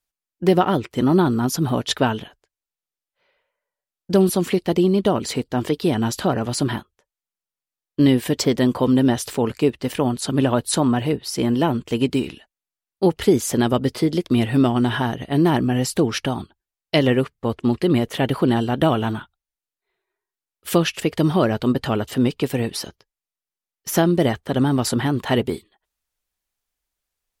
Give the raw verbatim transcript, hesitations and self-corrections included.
Det var alltid någon annan som hört skvallret. De som flyttade in i Dalshyttan fick genast höra vad som hänt. Nu för tiden kom det mest folk utifrån som ville ha ett sommarhus i en lantlig idyll. Och priserna var betydligt mer humana här än närmare storstan, eller uppåt mot de mer traditionella Dalarna. Först fick de höra att de betalat för mycket för huset. Sen berättade man vad som hänt här i byn.